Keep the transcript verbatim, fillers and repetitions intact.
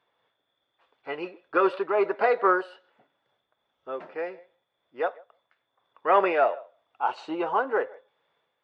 And he goes to grade the papers. Okay. Yep. Romeo, I see a hundred.